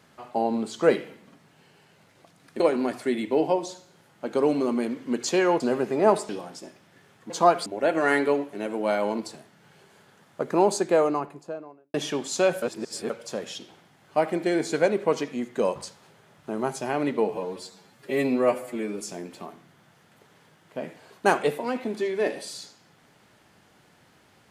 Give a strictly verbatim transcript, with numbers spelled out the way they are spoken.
on the screen. I got in my three D ball holes, I got all my materials and everything else to visualize it. Types from whatever angle and every way I want it. I can also go and I can turn on initial surface interpretation. I can do this with any project you've got, no matter how many ball holes, in roughly the same time. Okay? Now, if I can do this,